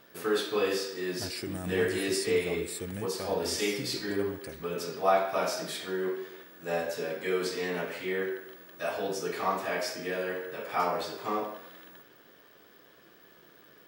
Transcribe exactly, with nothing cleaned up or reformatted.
First place is there is a what's called a safety screw, but it's a black plastic screw that uh, goes in up here that holds the contacts together, that powers the pump.